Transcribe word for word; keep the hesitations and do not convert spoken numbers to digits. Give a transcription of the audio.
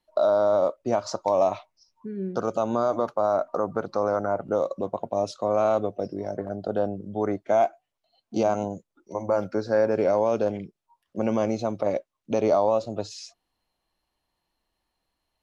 uh, pihak sekolah, hmm. terutama Bapak Roberto Leonardo, Bapak Kepala Sekolah, Bapak Dwi Haryanto, dan Bu Rika yang membantu saya dari awal dan menemani sampai dari awal sampai